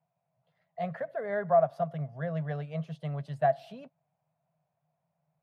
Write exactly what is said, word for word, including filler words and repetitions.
And Crypto Aerie brought up something really, really interesting, which is that she